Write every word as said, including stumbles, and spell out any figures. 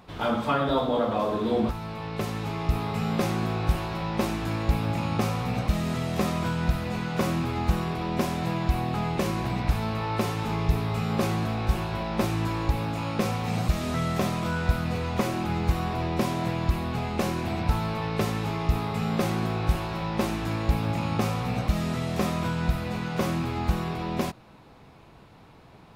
and find out more about the Loma.